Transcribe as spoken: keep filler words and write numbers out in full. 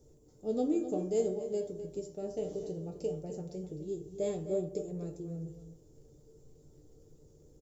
Oh, normally from there, the walk there to Bugis Plus, then I go to the market and buy something to eat. Then I go and take M R T one.